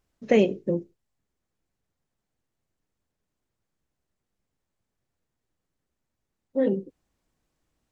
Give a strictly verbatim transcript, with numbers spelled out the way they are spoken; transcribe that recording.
Tempo. Hum.